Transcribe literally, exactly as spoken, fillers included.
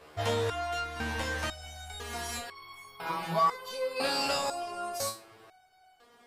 I'm walking alone.